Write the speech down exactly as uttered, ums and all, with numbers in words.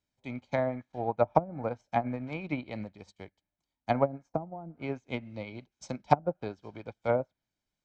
in caring for the homeless and the needy in the district. And when someone is in need, Saint Tabitha's will be the first